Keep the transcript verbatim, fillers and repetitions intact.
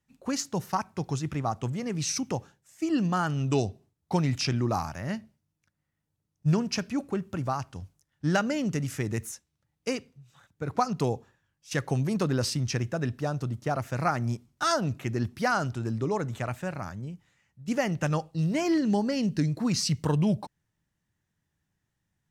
questo fatto così privato viene vissuto filmando con il cellulare, non c'è più quel privato. La mente di Fedez, e per quanto sia convinto della sincerità del pianto di Chiara Ferragni, anche del pianto e del dolore di Chiara Ferragni, diventano, nel momento in cui si producono